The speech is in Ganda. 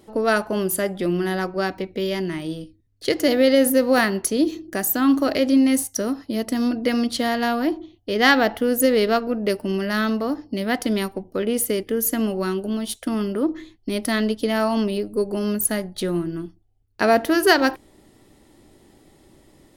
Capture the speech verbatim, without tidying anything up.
kubaako omusajja omulala gw'apepeya naye. Kiteeberezebwa nti Kasonko Ernesto yatemudde mukyala we era abatuuze be bagudde ku mulambo ne batemya ku poliisi etuuse mu bwangu mu kitundu n'etandikirawo omuyiggo gw'omusajja ono. Abatuuze aba